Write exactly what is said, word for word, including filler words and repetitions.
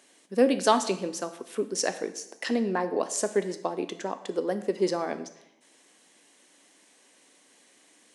Without exhausting himself with fruitless efforts, the cunning Magua suffered his body to drop to the length of his arms,